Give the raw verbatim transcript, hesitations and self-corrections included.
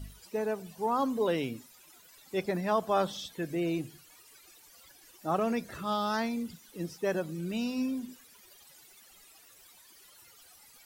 instead of grumbling. It can help us to be not only kind instead of mean,